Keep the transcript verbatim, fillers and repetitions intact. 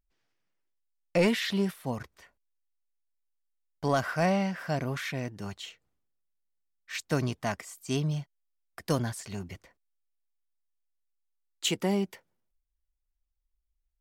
Эшли Форд. Плохая, хорошая дочь. Что не так с теми, кто нас любит? Читает